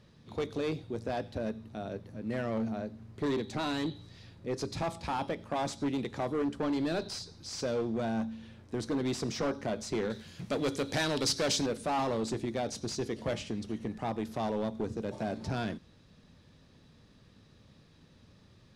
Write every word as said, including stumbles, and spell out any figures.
quickly with that uh, uh, narrow uh, period of time. It's a tough topic, crossbreeding, to cover in twenty minutes, so uh, there's going to be some shortcuts here. But with the panel discussion that follows, if you got specific questions, we can probably follow up with it at that time.